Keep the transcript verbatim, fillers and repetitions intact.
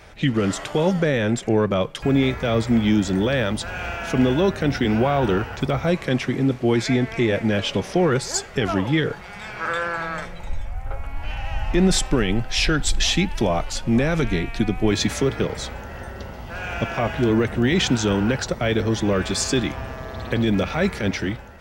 He runs twelve bands, or about twenty-eight thousand ewes and lambs, from the low country in Wilder to the high country in the Boise and Payette National Forests every year. In the spring, Schertz sheep flocks navigate through the Boise foothills, a popular recreation zone next to Idaho's largest city. And in the high country,